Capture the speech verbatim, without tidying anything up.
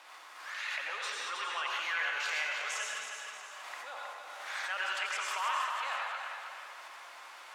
And those who really want to hear and understand and listen will. Now, does it take some thought? Yeah.